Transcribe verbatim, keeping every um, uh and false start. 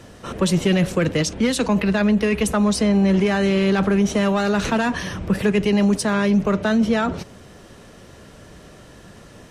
Posiciones fuertes. Y eso, concretamente hoy que estamos en el Día de la Provincia de Guadalajara, pues creo que tiene mucha importancia.